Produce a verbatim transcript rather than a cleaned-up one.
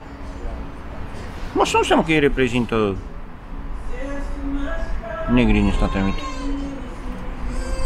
Ma să nu înseamnă că ei reprezintă negri din Statele Unite.